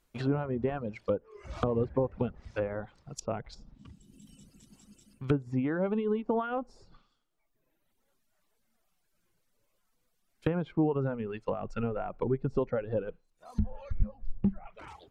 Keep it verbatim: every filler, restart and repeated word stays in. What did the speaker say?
because we don't have any damage, but oh, those both went there. That sucks. Vizier have any lethal outs? Famous Fool doesn't have any lethal outs, I know that, but we can still try to hit it.